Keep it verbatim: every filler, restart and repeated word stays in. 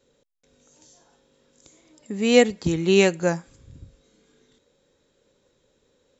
верди лего